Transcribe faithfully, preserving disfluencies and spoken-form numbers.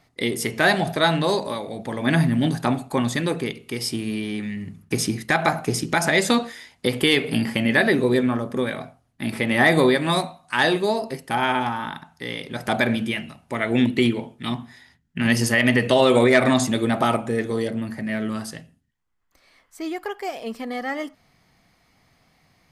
Eh, se está demostrando, o, o por lo menos en el mundo estamos conociendo que, que si, que si está, pa- que si pasa eso, es que en general el gobierno lo prueba. En general el gobierno algo está, eh, lo está permitiendo, por algún motivo, ¿no? No necesariamente todo el gobierno, sino que una parte del gobierno en general lo hace. Sí, yo creo que en general el